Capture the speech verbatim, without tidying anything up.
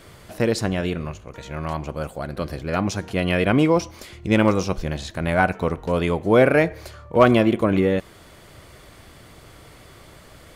hacer es añadirnos, porque si no, no vamos a poder jugar. Entonces le damos aquí a añadir amigos y tenemos dos opciones: escanear con código Q R o añadir con el I D